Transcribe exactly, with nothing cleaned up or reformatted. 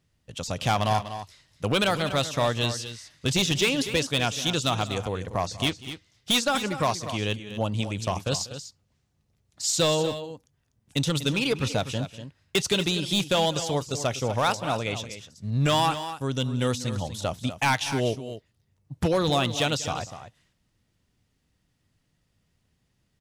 just like Kavanaugh. The women aren't going to press charges. Letitia James basically announced she does not have the authority to prosecute. He's not going to be prosecuted when he leaves office. So, in terms of the media perception, it's going to be he fell on the sword for the sexual harassment allegations, not for the nursing home stuff, the actual borderline genocide.